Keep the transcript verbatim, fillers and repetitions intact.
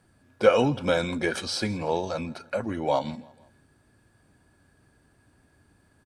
The old man gave a signal and everyone